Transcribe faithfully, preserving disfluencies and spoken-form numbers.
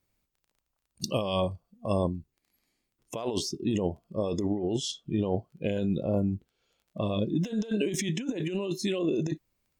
uh, um, follows, you know, uh, the rules, you know, and and uh, then then if you do that, you know, you know, the, the